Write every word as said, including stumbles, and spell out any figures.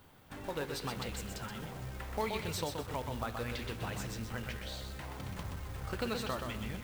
although this might take some time, or you can solve the problem by going to Devices and Printers. Click on the Start menu,